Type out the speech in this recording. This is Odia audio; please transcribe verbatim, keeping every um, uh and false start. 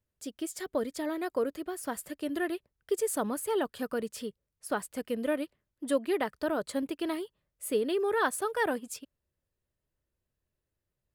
ଚିକିତ୍ସା ପରିଚାଳନା କରୁଥିବା ସ୍ୱାସ୍ଥ୍ୟକେନ୍ଦ୍ରରେ କିଛି ସମସ୍ୟା ଲକ୍ଷ୍ୟ କରିଛି। ସ୍ୱାସ୍ଥ୍ୟକେନ୍ଦ୍ରରେ ଯୋଗ୍ୟ ଡାକ୍ତର ଅଛନ୍ତି କି ନାହିଁ, ସେ ନେଇ ମୋର ଆଶଙ୍କା ରହିଛି।